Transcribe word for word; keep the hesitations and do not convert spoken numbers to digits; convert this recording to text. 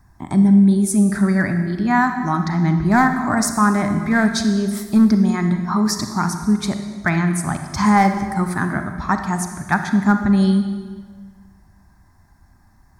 an amazing career in media, longtime N P R correspondent and bureau chief, in-demand host across blue-chip brands like TED, the co-founder of a podcast production company.